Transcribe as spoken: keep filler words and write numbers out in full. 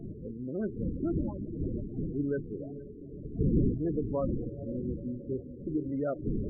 We live for that. Here's the part of it. You get me up.